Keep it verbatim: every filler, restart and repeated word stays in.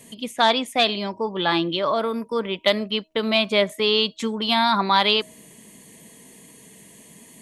की सारी सहेलियों को बुलाएंगे और उनको रिटर्न गिफ्ट में जैसे चूड़ियां हमारे